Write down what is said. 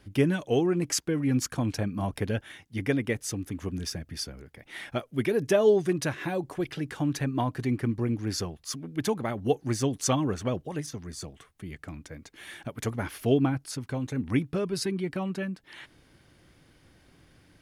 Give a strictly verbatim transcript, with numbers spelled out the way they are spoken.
beginner or an experienced content marketer, you're going to get something from this episode, okay? Uh, we're going to delve into how quickly content marketing can bring results. We talk about what results are as well. What is a result for your content? Uh, we talk about formats of content, repurposing your content.